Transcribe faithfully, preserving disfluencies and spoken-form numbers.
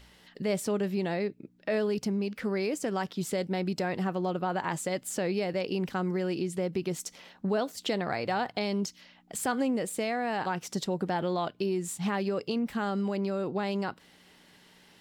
they're sort of, you know, early to mid-career. So like you said, maybe don't have a lot of other assets. So yeah, their income really is their biggest wealth generator. And something that Sarah likes to talk about a lot is how your income, when you're weighing up